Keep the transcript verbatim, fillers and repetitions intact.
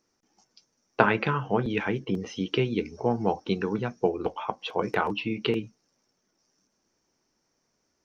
大家可以喺電視機螢光幕見到一部六合彩攪珠機